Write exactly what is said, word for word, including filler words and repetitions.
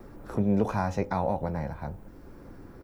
คุณลูกค้าเช็คเอาท์ออกวันไหนล่ะครับ